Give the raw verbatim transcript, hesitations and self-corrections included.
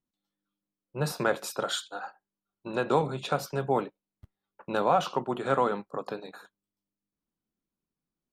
Не смерть страшна, не довгий час неволі, не важко будь героєм проти них.